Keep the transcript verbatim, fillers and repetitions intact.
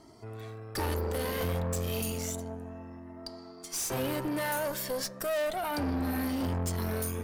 Got that taste. To say it now feels good on my tongue.